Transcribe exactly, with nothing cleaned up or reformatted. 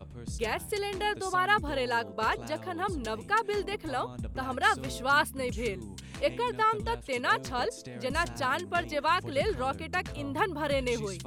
Gas cylinder दोबारा भरेलाक बाद जखन हम नवका बिल देखलहुँ तऽ हमरा विश्वास नहि भेल। एकर दाम तँ तेना छल जेना चान पर जेबाक लेल रॉकेटक ईंधन भरेने होइ!